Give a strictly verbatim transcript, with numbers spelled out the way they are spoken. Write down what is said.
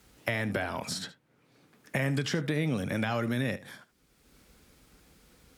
and bounced. And the trip to England, and that would have been it.